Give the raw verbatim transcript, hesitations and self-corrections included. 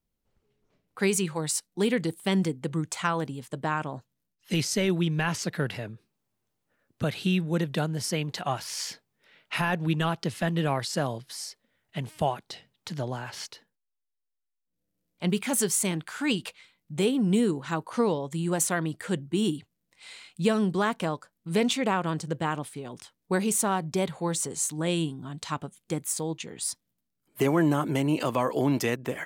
Crazy Horse later defended the brutality of the battle. They say we massacred him, but he would have done the same to us, had we not defended ourselves and fought to the last. And because of Sand Creek, they knew how cruel the U S Army could be. Young Black Elk ventured out onto the battlefield, where he saw dead horses laying on top of dead soldiers. There were not many of our own dead there.